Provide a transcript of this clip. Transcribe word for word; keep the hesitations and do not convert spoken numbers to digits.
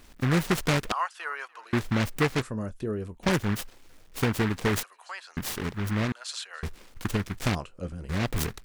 In this respect, our theory of belief must differ from our theory of acquaintance, since in the case of acquaintance it was not necessary to take account of any opposite.